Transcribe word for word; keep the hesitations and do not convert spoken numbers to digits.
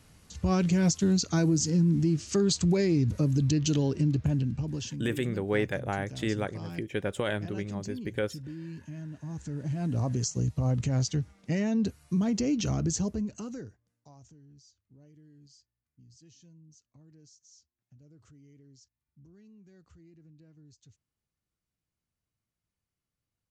Podcasters, I was in the first wave of the digital independent publishing. Living the way that I actually like in the future. That's why I'm doing all this, because to be an author and obviously podcaster. And my day job is helping other authors, writers, musicians, artists, and other creators bring their creative endeavors to